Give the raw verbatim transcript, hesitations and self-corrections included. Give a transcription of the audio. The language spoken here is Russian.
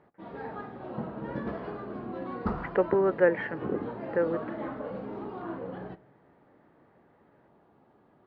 Что было дальше, Давыд?